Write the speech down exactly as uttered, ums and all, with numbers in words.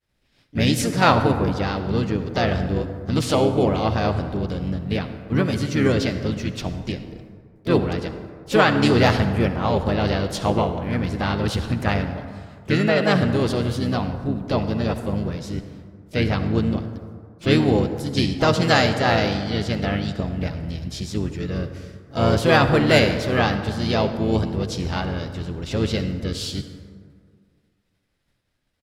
每一次开好会回家，我都觉得我带了很多很多收获，然后还有很多的能量。我觉得每次去热线都是去充电的。对我来讲，虽然离我家很远，然后我回到家都超爆玩，因为每次大家都喜欢开很晚。可是那个那很多的时候就是那种互动跟那个氛围是非常温暖的。所以我自己到现在在热线担任义工两年，其实我觉得，呃，虽然会累，虽然就是要播很多其他的，就是我的休闲的时。